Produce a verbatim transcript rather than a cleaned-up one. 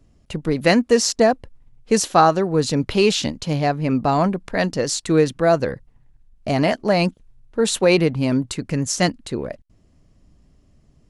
To prevent this step, his father was impatient to have him bound apprentice to his brother, and at length persuaded him to consent to it.